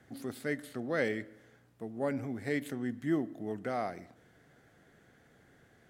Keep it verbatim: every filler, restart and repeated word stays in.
who forsakes the way, but one who hates a rebuke will die.